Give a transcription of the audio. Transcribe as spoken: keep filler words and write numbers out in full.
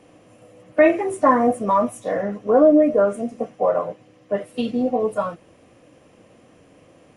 Frankenstein's monster willingly goes into the portal, but Phoebe holds on.